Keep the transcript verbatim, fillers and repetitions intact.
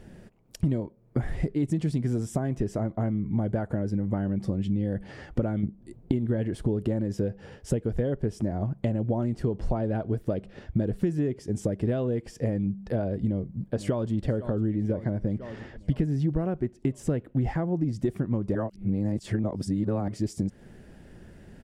you know, it's interesting because as a scientist, I'm, I'm my background is an environmental engineer, but I'm in graduate school again as a psychotherapist now, and I'm wanting to apply that with like metaphysics and psychedelics and uh, you know astrology, tarot card readings, that kind of thing. Because as you brought up, it's it's like we have all these different modalities. Existence.